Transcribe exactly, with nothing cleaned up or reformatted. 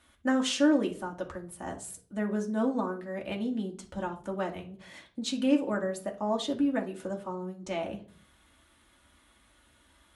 Now surely, thought the princess, there was no longer any need to put off the wedding, and she gave orders that all should be ready for the following day.